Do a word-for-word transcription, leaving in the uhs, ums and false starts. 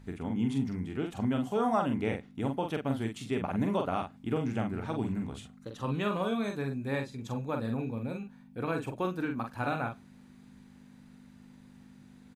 좀 임신 중지를 전면 허용하는 게 이 헌법재판소의 취지에 맞는 거다 이런 주장들을 하고 있는 거죠. 그러니까 전면 허용해야 되는데 지금 정부가 내놓은 거는 여러 가지 조건들을 막 달아놔.